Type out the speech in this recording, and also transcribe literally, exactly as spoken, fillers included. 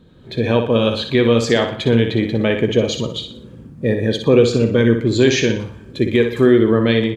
to help us, give us the opportunity to make adjustments, and has put us in a better position to get through the remaining